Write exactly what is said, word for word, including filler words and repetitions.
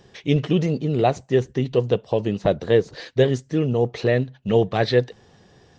including in last year's State of the Province address. There is still no plan, no budget.